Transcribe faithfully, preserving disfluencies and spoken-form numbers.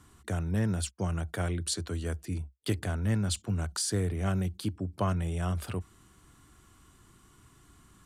Κανένας που ανακάλυψε το γιατί και κανένας που να ξέρει αν εκεί που πάνε οι άνθρωποι